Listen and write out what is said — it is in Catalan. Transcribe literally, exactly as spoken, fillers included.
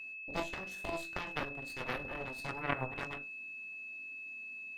Deixa uns fils que es van conservant en la segona obra de